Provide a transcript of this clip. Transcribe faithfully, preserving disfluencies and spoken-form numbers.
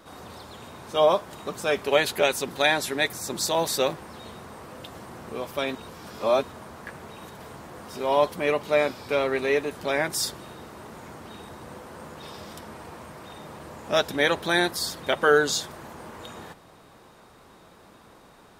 So, looks like the wife's got some plans for making some salsa. We'll find out. This is all tomato plant uh, related plants. Uh, tomato plants, peppers.